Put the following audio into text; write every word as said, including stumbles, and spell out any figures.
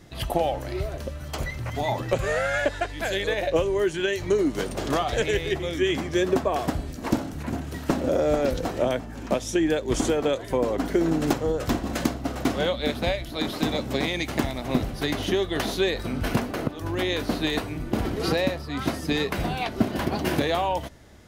It's quarry. Quarry. You see that? In other words, it ain't moving. Right, he ain't moving. He's in the box. Uh, I, I see that was set up for a coon hunt. Well, it's actually set up for any kind of hunt. See, Sugar's sitting, Little Red's sitting, Sassy's sitting. They all